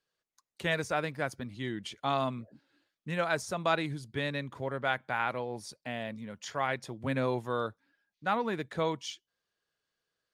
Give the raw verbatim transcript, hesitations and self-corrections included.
Candace, I think that's been huge. Um, you know, as somebody who's been in quarterback battles and, you know, tried to win over not only the coach